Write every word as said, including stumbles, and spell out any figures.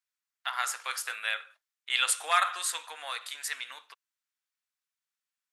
Ajá, se puede extender. Y los cuartos son como de quince minutos.